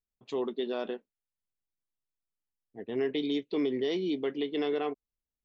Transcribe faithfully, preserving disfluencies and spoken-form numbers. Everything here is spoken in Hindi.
छोड़ के जा रहे। मैटरनिटी लीव तो मिल जाएगी बट लेकिन अगर आप